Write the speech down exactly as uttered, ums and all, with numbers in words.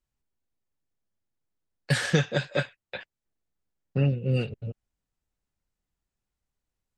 うんうんうん。